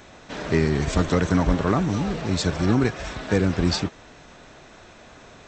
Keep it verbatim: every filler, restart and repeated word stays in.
Eh, factores que no controlamos, ¿no? Incertidumbre, pero en principio